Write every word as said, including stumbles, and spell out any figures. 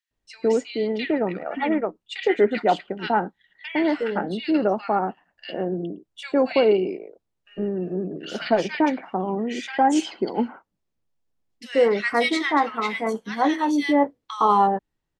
揪心，这种没有，它这种确实是比较平淡。但是韩剧的话，嗯，就会嗯很擅长煽情。对，还是擅长煽情，而且他那些呃